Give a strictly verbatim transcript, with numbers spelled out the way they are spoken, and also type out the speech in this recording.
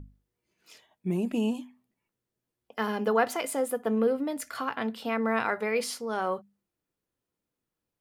Maybe. Um, the website says that the movements caught on camera are very slow.